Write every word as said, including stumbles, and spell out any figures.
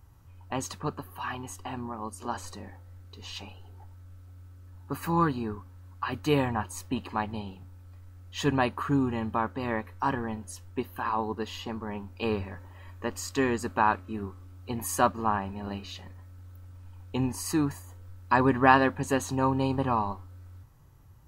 as to put the finest emerald's luster to shame. Before you I dare not speak my name, should my crude and barbaric utterance befoul the shimmering air that stirs about you in sublime elation. In sooth, I would rather possess no name at all,